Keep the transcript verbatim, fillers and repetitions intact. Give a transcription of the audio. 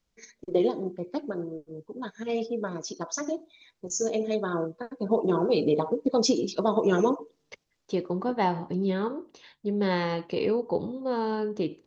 Thì đấy là một cái cách mà cũng là hay khi mà chị đọc sách ấy. Ngày xưa em hay vào các cái hội nhóm để để đọc ấy. Thế còn chị, chị có vào hội nhóm không? Chị cũng có vào hội nhóm, nhưng mà kiểu cũng uh, thì